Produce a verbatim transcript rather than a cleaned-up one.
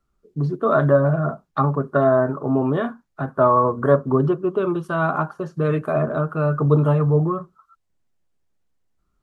Di situ ada angkutan umumnya atau Grab Gojek itu yang bisa akses dari K R L ke Kebun Raya Bogor.